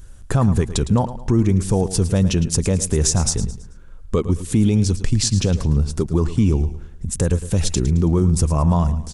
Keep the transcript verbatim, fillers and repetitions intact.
Come, Victor, not brooding thoughts of vengeance against the assassin, but with feelings of peace and gentleness that will heal instead of festering the wounds of our minds.